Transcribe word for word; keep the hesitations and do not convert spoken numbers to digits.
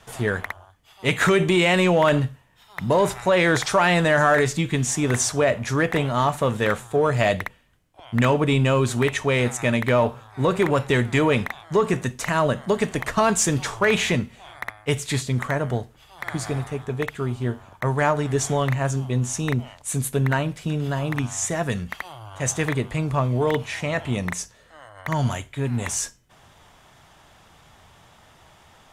here. It could be anyone. Both players trying their hardest. You can see the sweat dripping off of their forehead. Nobody knows which way it's going to go. Look at what they're doing. Look at the talent. Look at the concentration. It's just incredible. Who's going to take the victory here? A rally this long hasn't been seen since the nineteen ninety-seven Testificate Ping Pong World Champions. Oh my goodness.